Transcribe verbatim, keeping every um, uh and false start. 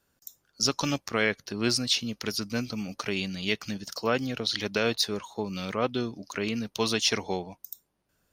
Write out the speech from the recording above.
Законопроекти, визначені Президентом України як невідкладні, розглядаються Верховною Радою України позачергово.